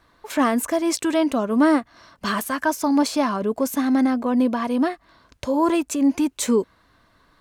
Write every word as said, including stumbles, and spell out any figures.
फ्रान्सका रेस्टुरेन्टहरूमा भाषाका समस्याहरूको सामना गर्ने बारेमा थोरै चिन्तित छु।